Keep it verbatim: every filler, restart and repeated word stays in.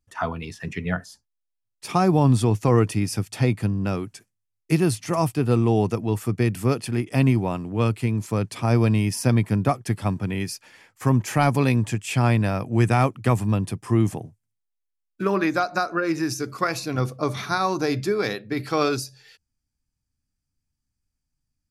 Taiwanese engineers. Taiwan's authorities have taken note. It has drafted a law that will forbid virtually anyone working for Taiwanese semiconductor companies from traveling to China without government approval. Lawley, that, that raises the question of, of how they do it, because